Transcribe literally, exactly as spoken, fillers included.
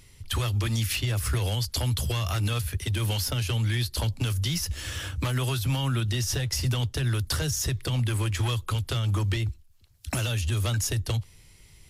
Victoire bonifiée à Florence, trente-trois à neuf, et devant Saint-Jean-de-Luz, trente-neuf dix. Malheureusement, le décès accidentel le treize septembre de votre joueur Quentin Gobet à l'âge de vingt-sept ans